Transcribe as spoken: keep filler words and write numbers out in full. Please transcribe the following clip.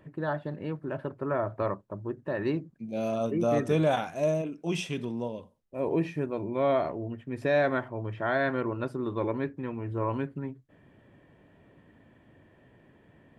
كده عشان ايه؟ وفي الاخر طلع اعترف. طب وانت ليه؟ ده ليه ده كده؟ طلع قال اشهد الله. اه، اشهد الله، ومش مسامح ومش عامر، والناس اللي ظلمتني ومش ظلمتني.